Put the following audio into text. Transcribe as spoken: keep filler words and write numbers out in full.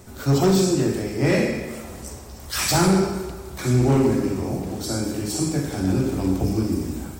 그 헌신예배의 가장 단골 메뉴로 목사님들이 선택하는 그런 본문입니다.